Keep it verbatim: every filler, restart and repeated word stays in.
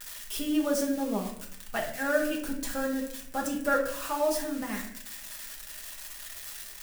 Key was in the lock, but ere he could turn it, Buddy Birk hauled him back.